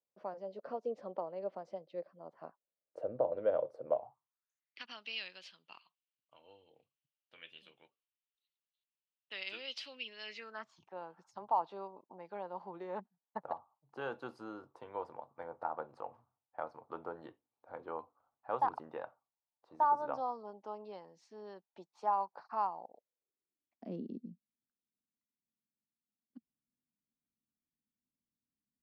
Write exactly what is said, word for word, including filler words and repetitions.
方向，就靠近城堡那个方向，你就会看到它。城堡那边还有城堡？它旁边有一个城堡。哦，都没听说过。对，因为出名的就那几个城堡，就每个人都忽略了。啊，这就是听过什么那个大笨钟，还有什么伦敦眼，还有就还有什么景点啊？其实不知道。大笨钟、伦敦眼是比较靠，哎。